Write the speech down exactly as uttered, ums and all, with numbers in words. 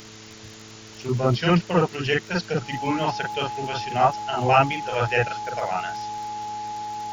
Subvencions per a projectes que articulin els sectors professionals en l'àmbit de les lletres catalanes.